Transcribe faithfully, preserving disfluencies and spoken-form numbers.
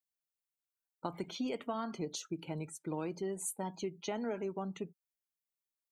But the key advantage we can exploit is that you generally want to